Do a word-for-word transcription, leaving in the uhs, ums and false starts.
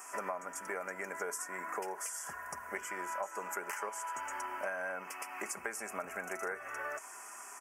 at the moment to be on a university course, which is I've done through the Trust. Um, it's a business management degree.